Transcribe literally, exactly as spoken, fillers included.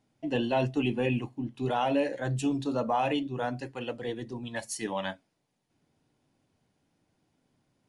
dell'alto livello culturale raggiunto da Bari durante quella breve dominazione.